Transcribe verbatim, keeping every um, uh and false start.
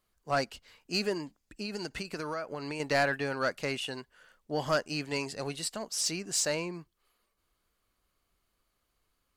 Like, even even the peak of the rut, when me and Dad are doing rutcation, we'll hunt evenings, and we just don't see the same